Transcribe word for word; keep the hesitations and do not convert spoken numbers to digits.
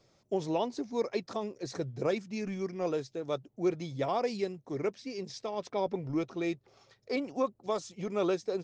Ons land se vooruitgang is gedryf deur joernaliste wat oor die jare heen korrupsie en staatskaping blootgelê het en ook was joernaliste in